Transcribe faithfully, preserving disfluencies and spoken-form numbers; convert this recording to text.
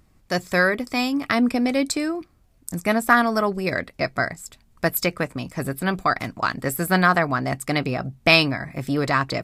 The third thing I'm committed to is going to sound a little weird at first, but stick with me because it's an important one. This is another one that's going to be a banger if you adopt it.